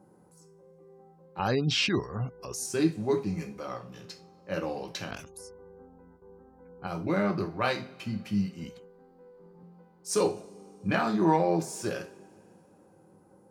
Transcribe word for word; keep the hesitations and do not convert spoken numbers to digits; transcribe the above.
I ensure a safe working environment at all times. I wear the right P P E. So, now you're all set.